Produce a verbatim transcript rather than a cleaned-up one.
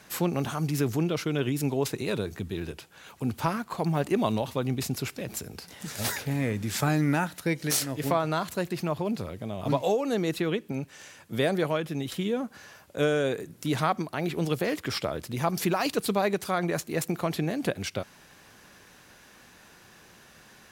gefunden und haben diese wunderschöne, riesengroße Erde gebildet. Und ein paar kommen halt immer noch, weil die ein bisschen zu spät sind. Okay, die fallen nachträglich noch runter. Die fallen nachträglich noch runter, genau. Aber ohne Meteoriten wären wir heute nicht hier. Äh, die haben eigentlich unsere Welt gestaltet. Die haben vielleicht dazu beigetragen, dass die ersten Kontinente entstanden.